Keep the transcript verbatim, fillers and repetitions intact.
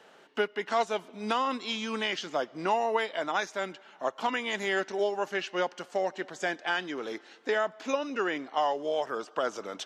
But because of non-E U nations like Norway and Iceland are coming in here to overfish by up to forty percent annually, they are plundering our waters, President.